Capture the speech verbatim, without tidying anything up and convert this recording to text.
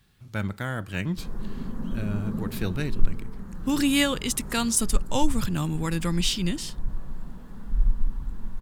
bij elkaar brengt, uh, wordt veel beter, denk ik. Hoe reëel is de kans dat we overgenomen worden door machines?